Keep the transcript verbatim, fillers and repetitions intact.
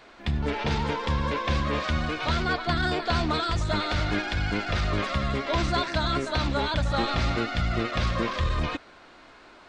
Bana tank almazsan, uzaklaşsam varsa